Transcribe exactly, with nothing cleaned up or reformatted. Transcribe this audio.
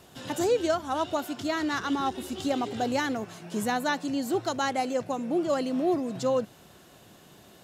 Hata hivyo hawakuafikiana ama hawakufikia makubaliano. Kizaazaa kilizuka baada ya aliyekuwa mbunge wa Limuru George